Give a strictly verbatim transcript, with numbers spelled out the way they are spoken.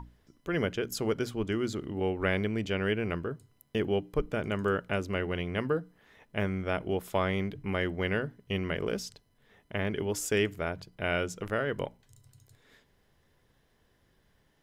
pretty much it. So what this will do is it will randomly generate a number. It will put that number as my winning number, and that will find my winner in my list, and it will save that as a variable.